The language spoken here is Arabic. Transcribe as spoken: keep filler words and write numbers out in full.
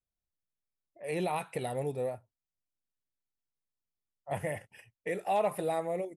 ايه العك اللي عملوه ده بقى؟ ايه القرف اللي عملوه